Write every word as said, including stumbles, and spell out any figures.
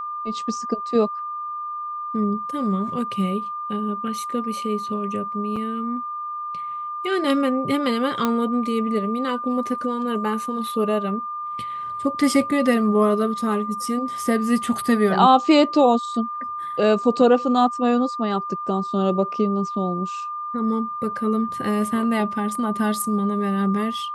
Hiçbir sıkıntı yok. Hı, tamam, okey. Ee, başka bir şey soracak mıyım? Yani hemen hemen hemen anladım diyebilirim. Yine aklıma takılanları ben sana sorarım. Çok teşekkür ederim bu arada bu tarif için. Sebzeyi çok seviyorum. Afiyet olsun. Ee, fotoğrafını atmayı unutma yaptıktan sonra bakayım nasıl olmuş. Tamam, bakalım. Ee, sen de yaparsın, atarsın bana beraber.